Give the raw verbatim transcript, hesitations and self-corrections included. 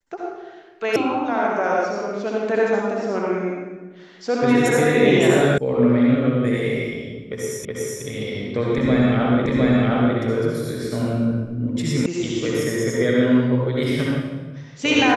Pero la verdad son, son interesantes, son, son muy Pues es que entretenidas. por lo menos lo de, pues, pues, eh, todo el tema de Marvel, tema de Marvel y todo eso, pues, son muchísimos Sí, y pues se, se sí. pierden un poco el hilo. Sí, la